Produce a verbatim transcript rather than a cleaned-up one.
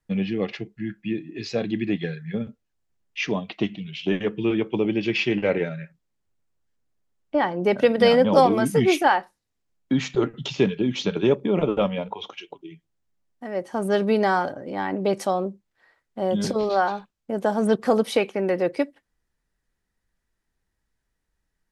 teknoloji var. Çok büyük bir eser gibi de gelmiyor. Şu anki teknolojiyle yapılı, yapılabilecek şeyler yani. Yani depreme Yani ne dayanıklı oldu? olması Üç, güzel. üç, dört, iki senede, üç senede yapıyor adam yani koskoca kuleyi. Evet, hazır bina yani beton, e, Evet. tuğla ya da hazır kalıp şeklinde döküp